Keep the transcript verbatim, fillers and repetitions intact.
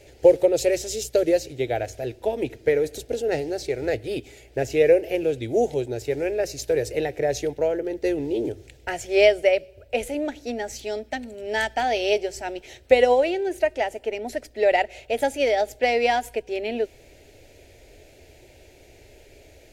por conocer esas historias y llegar hasta el cómic. Pero estos personajes nacieron allí, nacieron en los dibujos, nacieron en las historias, en la creación probablemente de un niño. Así es, de esa imaginación tan innata de ellos, Sammy. Pero hoy en nuestra clase queremos explorar esas ideas previas que tienen los